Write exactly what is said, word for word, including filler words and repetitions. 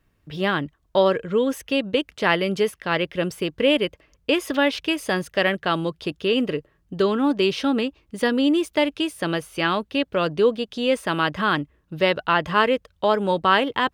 अभियान और रूस के बिग चैलेंजेस कार्यक्रम से प्रेरित इस वर्ष के संस्करण का मुख्य केंद्र दोनों देशों में जमीनी स्तर की समस्याओं के प्रौद्योगिकीय समाधान, वेब आधारित और मोबाइल ऐप